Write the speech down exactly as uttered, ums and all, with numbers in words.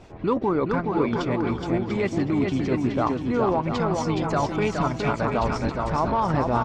如果有看过以前以前 D S 录机就知道，六王枪是一招非常强的招式，草帽海拔